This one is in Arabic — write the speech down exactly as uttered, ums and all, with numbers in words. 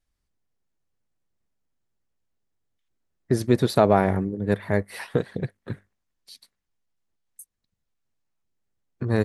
كسبته سبعة يا عم من غير حاجة. ماشي.